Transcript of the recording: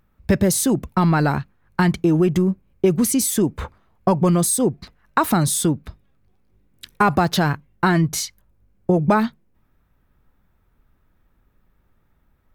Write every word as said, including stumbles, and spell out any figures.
pepper soup, amala, and ewedu, egusi soup, ogbono soup, afan soup, abacha, and ogba.